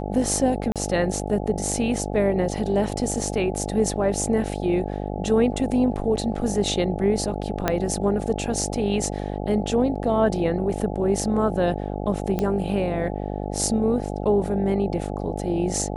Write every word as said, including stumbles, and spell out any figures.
The circumstance that the deceased baronet had left his estates to his wife's nephew, joined to the important position Bruce occupied as one of the trustees and joint guardian with the boy's mother of the young heir, smoothed over many difficulties.